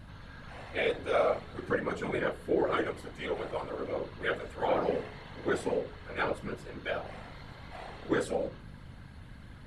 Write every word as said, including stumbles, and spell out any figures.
And uh, we pretty much only have four items to deal with on the remote. We have the throttle, whistle, announcements, and bell. Whistle